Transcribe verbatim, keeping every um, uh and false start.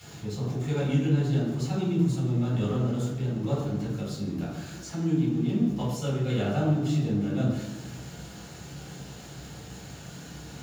그래서 국회가 일을 하지 않고 상임위 구성원만 여러 나라 수배하는 것 안타깝습니다. 삼육이구 님, 법사위가 야당 몫이 된다면